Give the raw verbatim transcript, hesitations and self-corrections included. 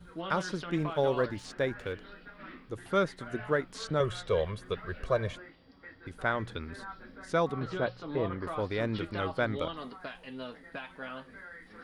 As has been already stated, the first of the great snowstorms that replenished the fountains seldom sets in before the end of November.